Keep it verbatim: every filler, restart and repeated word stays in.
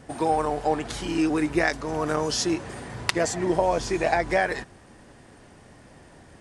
Going on on the kid, what he got going on, shit. Got some new hard shit that I got it.